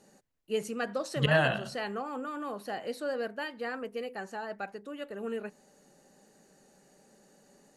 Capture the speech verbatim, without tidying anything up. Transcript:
Y encima dos semanas, o Ya, sea, no, no, no, o sea, eso de verdad ya me tiene cansada de parte tuya, que eres una irresponsable.